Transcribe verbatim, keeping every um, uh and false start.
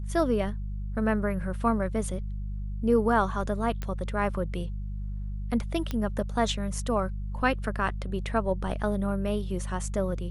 Sylvia, remembering her former visit, knew well how delightful the drive would be, and thinking of the pleasure in store, quite forgot to be troubled by Eleanor Mayhew's hostility.